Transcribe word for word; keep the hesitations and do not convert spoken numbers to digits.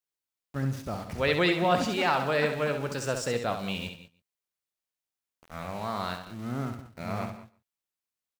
We're in stock. Wait, wait, well, yeah, what, what, what does that say about me? Not a lot. Uh, uh.